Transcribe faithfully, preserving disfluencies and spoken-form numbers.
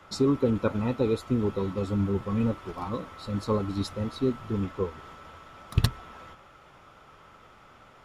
És fàcil que Internet hagués tingut el desenvolupament actual sense l'existència d'Unicode.